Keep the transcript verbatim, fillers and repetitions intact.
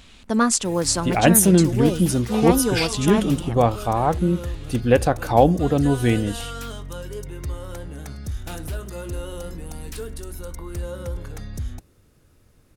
Die einzelnen Blüten sind kurz gestielt und überragen die Blätter kaum oder nur wenig.